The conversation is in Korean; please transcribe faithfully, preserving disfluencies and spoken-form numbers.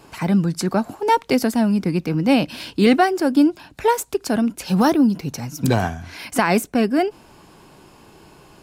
다른 물질과 혼합돼서 사용이 되기 때문에 일반적인 플라스틱처럼 재활용이 되지 않습니다. 네. 그래서 아이스팩은